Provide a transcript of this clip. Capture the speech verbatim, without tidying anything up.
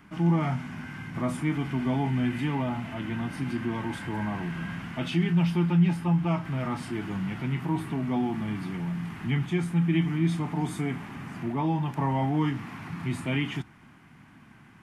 Прокуратура расследует уголовное дело о геноциде белорусского народа. Очевидно, что это не стандартное расследование, это не просто уголовное дело. В нем тесно переплелись вопросы уголовно-правовой, исторической.